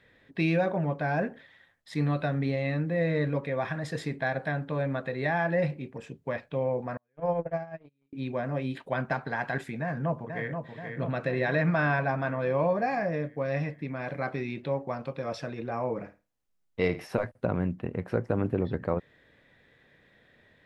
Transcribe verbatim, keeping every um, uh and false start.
activa como tal, sino también de lo que vas a necesitar tanto en materiales y por supuesto mano de obra y, y bueno, y cuánta plata al final, ¿no? Porque, no, porque los materiales más la mano de obra, eh, puedes estimar rapidito cuánto te va a salir la obra. Exactamente, exactamente lo que acabo